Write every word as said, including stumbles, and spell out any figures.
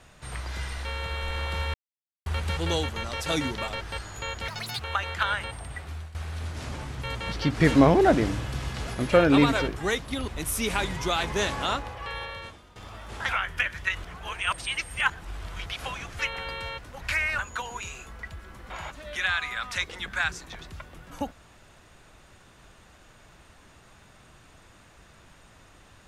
Pull over and I'll tell you about it. My time. Just keep picking my horn at him. I'm trying to lead to it. Break you and see how you drive then, huh? Before you fit. Okay, I'm going. Get out of here. I'm taking your passengers.